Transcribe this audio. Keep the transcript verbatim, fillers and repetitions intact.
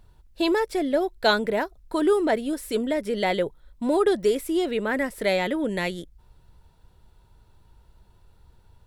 హిమాచల్లో కాంగ్రా, కులు మరియు సిమ్లా జిల్లాల్లో మూడు దేశీయ విమానాశ్రయాలు ఉన్నాయి.